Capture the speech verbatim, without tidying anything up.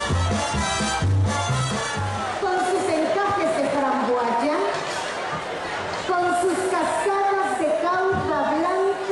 Con sus encajes de frambuesa, con sus cascadas de cauda blanca.